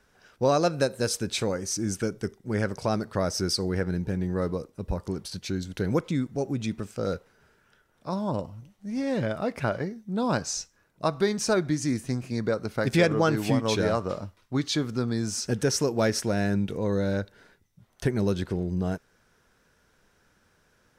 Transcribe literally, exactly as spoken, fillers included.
Well, I love that that's the choice, is that the, we have a climate crisis or we have an impending robot apocalypse to choose between. What do you? What would you prefer? Oh, yeah, okay, nice. I've been so busy thinking about the fact if you that had one, future, one or the other. Which of them is... A desolate wasteland or a technological night?